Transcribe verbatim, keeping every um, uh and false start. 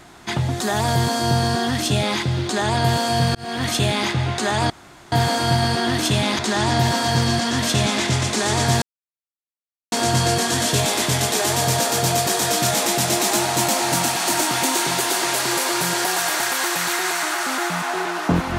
Love, yeah, love, yeah, love, yeah, love, yeah, love, yeah,